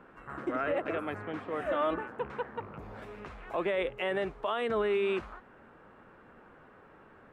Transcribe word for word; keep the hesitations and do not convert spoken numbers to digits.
right? Yes. I got my swim shorts on. Okay, and then finally,